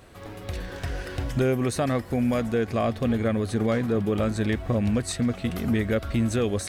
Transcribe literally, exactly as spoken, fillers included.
د بلوچستان حکومت د اطلاعات او نگران وزیر وايي د بولان ضلع په مچ سیمه کې میګا پنځه